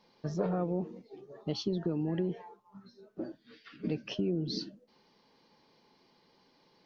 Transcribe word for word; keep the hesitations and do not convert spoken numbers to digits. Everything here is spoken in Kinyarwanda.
ya zahabu yashyizwe muri requiems